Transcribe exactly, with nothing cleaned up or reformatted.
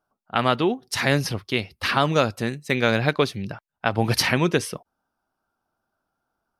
아마도 자연스럽게 다음과 같은 생각을 할 것입니다. 아, 뭔가 잘못됐어.